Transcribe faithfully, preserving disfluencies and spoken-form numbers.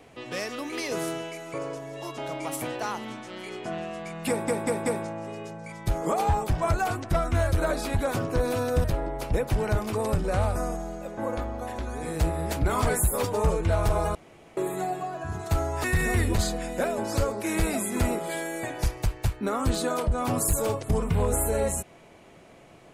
Belo mesmo, o capacitado. Que, que, que, que? Oh, palanca negra gigante. É por Angola, é por Angola. Não é só bola. É o croquise. Não jogam só por vocês.